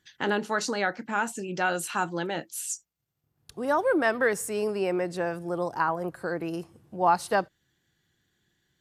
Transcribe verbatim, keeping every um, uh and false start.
And unfortunately, our capacity does have limits. We all remember seeing the image of little Alan Kurdi washed up